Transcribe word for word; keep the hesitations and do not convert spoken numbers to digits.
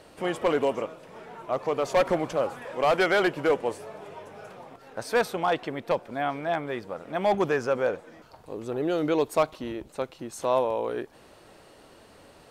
Smo ispali dobro. Ako da svaka mu čast. Uradio veliki deo posla. A sve su majke mi top, nemam, nemam da izbara. Ne mogu da izabere. Zanimljivo mi je bilo Caki, Caki i Sava. Ovaj.